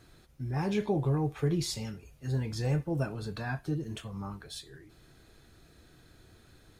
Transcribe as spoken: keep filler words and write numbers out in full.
Magical Girl Pretty Sammy is an example that was adapted into a manga series.